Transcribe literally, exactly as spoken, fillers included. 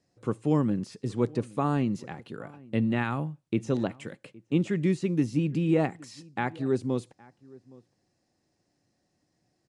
Performance is what defines Acura, and now it's electric. Introducing the Z D X, Acura's most